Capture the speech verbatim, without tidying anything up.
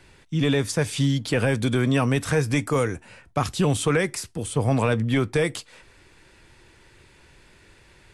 Il élève sa fille qui rêve de devenir maîtresse d'école. Parti en Solex pour se rendre à la bibliothèque,